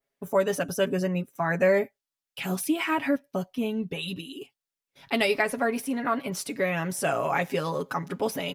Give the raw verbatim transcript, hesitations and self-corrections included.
before this episode goes any farther, Kelsey had her fucking baby. I know you guys have already seen it on Instagram, so I feel comfortable saying